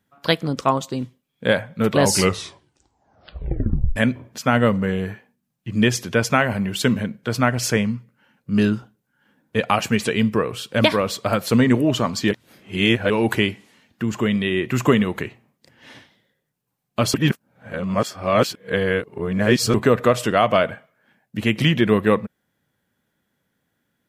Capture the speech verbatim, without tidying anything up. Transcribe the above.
Drik noget dragsten. Ja, noget dragglas. Han snakker med, i den næste, der snakker han jo simpelthen, der snakker Sam med uh, Archmester Ambrose, Ambrose ja. Og som egentlig roser ham siger, hey, er du okay? Du er sgu egentlig, du er sgu egentlig okay. Og så lige, Amos har også, øh, du har gjort et godt stykke arbejde. Vi kan ikke lide det, du har gjort.